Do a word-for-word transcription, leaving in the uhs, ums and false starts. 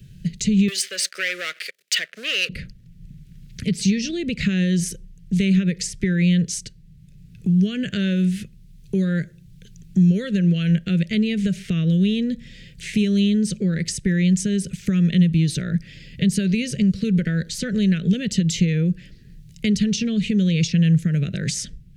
to use this gray rock technique, it's usually because they have experienced one of, or more than one of any of the following feelings or experiences from an abuser. And so these include, but are certainly not limited to, intentional humiliation in front of others.